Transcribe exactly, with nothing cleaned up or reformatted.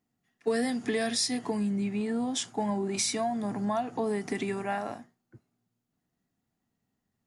Puede emplearse con individuos con audición normal o deteriorada.